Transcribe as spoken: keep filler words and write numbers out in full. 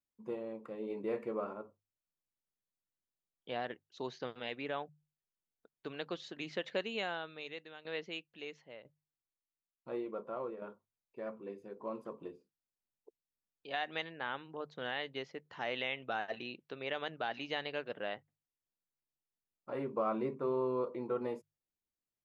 दे कहीं इंडिया के बाहर। यार सोच तो मैं भी रहा हूँ। तुमने कुछ रिसर्च करी या मेरे दिमाग में वैसे एक प्लेस है? भाई बताओ यार, क्या प्लेस है, कौन सा प्लेस? यार मैंने नाम बहुत सुना है, जैसे थाईलैंड, बाली, तो मेरा मन बाली जाने का कर रहा है। भाई बाली तो इंडोनेशिया